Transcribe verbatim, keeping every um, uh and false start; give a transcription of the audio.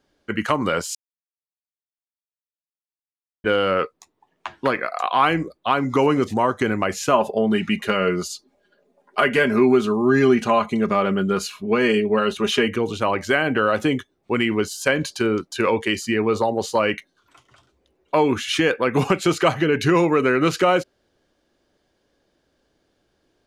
to become this. Uh, like I'm I'm going with Markin and myself only because, again, who was really talking about him in this way, whereas with Shai Gilgeous-Alexander, I think when he was sent to, to O K C, it was almost like, oh shit, like what's this guy going to do over there? This guy's